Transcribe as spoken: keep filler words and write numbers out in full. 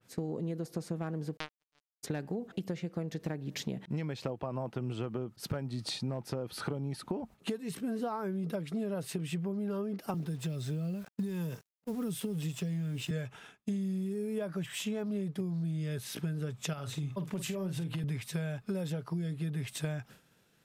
niedostosowanym zupełnie slegu i to się kończy tragicznie. Nie myślał pan o tym, żeby spędzić noce w schronisku? Kiedyś spędzałem i tak nieraz się przypominał i tamte czasy, ale nie. Po prostu odzwyczaiłem się i jakoś przyjemniej tu mi jest spędzać czas i odpoczywam sobie kiedy chcę, leżakuję kiedy chcę.